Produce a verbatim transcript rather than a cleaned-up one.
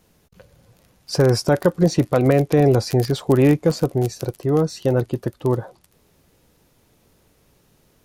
Se destaca principalmente en las ciencias jurídicas, administrativas y en arquitectura.